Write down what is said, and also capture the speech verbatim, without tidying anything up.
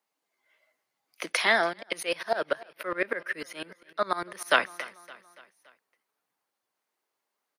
The town is a hub for river cruising along the Sarthe.